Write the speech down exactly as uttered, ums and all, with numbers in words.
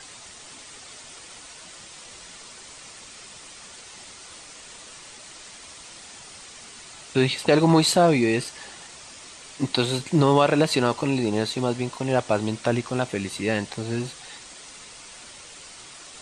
Tú dijiste algo muy sabio, es, entonces no va relacionado con el dinero, sino más bien con la paz mental y con la felicidad. Entonces,